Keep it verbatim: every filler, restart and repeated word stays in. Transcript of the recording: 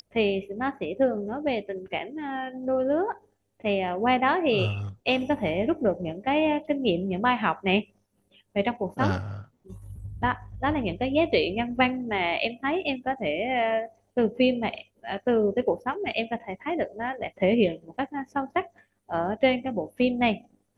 thì nó sẽ thường nói về tình cảm à, đôi lứa. Thì à, qua đó thì à, em có thể rút được những cái kinh nghiệm, những bài học này về trong cuộc sống. à, Đó, đó là những cái giá trị nhân văn mà em thấy em có thể à, từ phim mà à, từ cái cuộc sống mà em có thể thấy được nó để thể hiện một cách à, sâu sắc ở trên cái bộ phim này.